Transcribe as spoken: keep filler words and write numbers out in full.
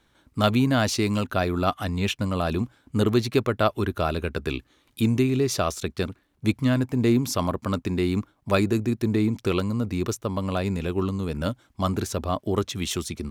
നവീനാശയങ്ങൾക്കായുള്ള അന്വേഷണങ്ങളാലും നിർവചിക്കപ്പെട്ട ഒരു കാലഘട്ടത്തിൽ, ഇന്ത്യയിലെ ശാസ്ത്രജ്ഞർ വിജ്ഞാനത്തിന്റെയും സമർപ്പണത്തിന്റെയും വൈദഗ്ധ്യത്തിന്റെയും തിളങ്ങുന്ന ദീപസ്തംഭങ്ങളായി നിലകൊള്ളുന്നുവെന്ന് മന്ത്രിസഭ ഉറച്ചു വിശ്വസിക്കുന്നു.